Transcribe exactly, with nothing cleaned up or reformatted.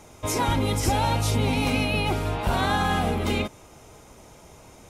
Time you touch me, I